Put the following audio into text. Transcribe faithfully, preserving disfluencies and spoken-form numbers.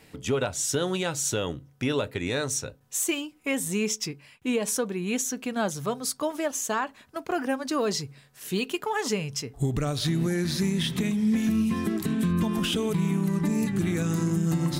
de oração e ação pela criança? Sim, existe. E é sobre isso que nós vamos conversar no programa de hoje. Fique com a gente. O Brasil existe em mim como um chorinho de criança.